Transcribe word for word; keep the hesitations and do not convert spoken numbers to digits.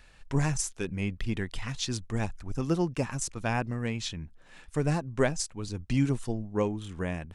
breast that made Peter catch his breath with a little gasp of admiration, for that breast was a beautiful rose red.